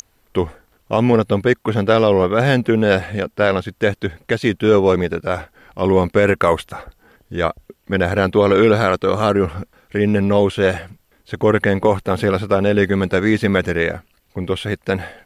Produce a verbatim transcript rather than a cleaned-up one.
Ammunnat on pikkusen tällä alueella vähentyneet ja täällä on sitten tehty käsityövoimia tätä alueen perkausta. Ja me nähdään tuolla ylhäällä tuo harjun rinne nousee. Se korkein kohta on siellä sata neljäkymmentäviisi metriä. Kun tuossa sitten